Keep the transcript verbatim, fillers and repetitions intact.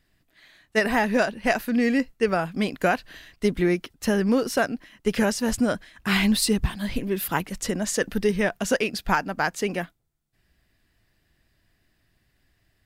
Den har jeg hørt her for nylig. Det var ment godt. Det blev ikke taget imod sådan. Det kan også være sådan noget, ej, nu siger jeg bare noget helt vildt frækt. Jeg tænder selv på det her. Og så ens partner bare tænker,